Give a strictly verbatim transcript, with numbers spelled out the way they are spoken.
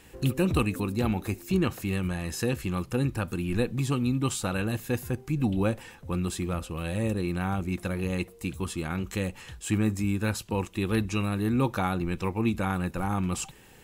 Intanto ricordiamo che fino a fine mese, fino al trenta aprile, bisogna indossare l'F F P due quando si va su aerei, navi, traghetti, così anche sui mezzi di trasporti regionali e locali, metropolitane, tram,